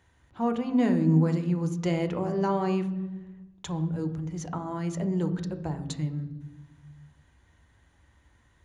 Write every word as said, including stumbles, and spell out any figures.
Hardly knowing whether he was dead or alive, Tom opened his eyes and looked about him.